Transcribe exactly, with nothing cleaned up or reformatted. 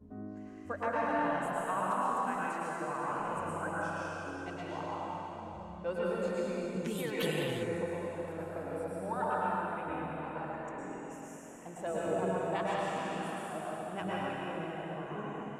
For everyone, the optimal time to apply is March and July. Those are the two periods that focus more on marketing and activities. And so we have the best of networking